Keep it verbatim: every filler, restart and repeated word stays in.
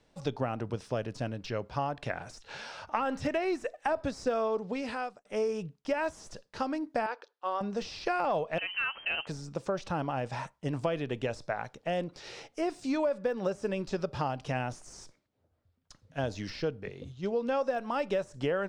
The Grounded with Flight Attendant Joe podcast. On today's episode, we have a guest coming back on the show, and because this is the first time I've invited a guest back. And if you have been listening to the podcasts, as you should be, you will know that my guest, Garen